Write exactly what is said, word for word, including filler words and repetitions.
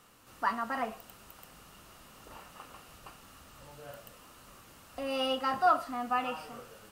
Bueno, parei. Eh, catorce me parece.